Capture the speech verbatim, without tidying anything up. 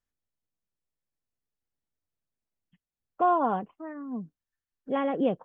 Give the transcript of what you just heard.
ก็ถ้ารายละเอียด